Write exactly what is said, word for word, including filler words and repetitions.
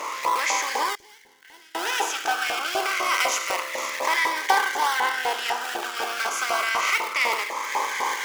والشذوذ قوانينها أجبر، فلن ترضى عنا اليهود والنصارى حتى نموت.